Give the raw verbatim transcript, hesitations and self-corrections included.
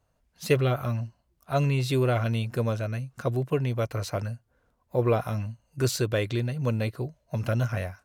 जेब्ला आं आंनि जिउ राहानि गोमाजानाय खाबुफोरनि बाथ्रा सानो, अब्ला आं गोसो बायग्लिनाय मोन्नायखौ हमथानो हाया।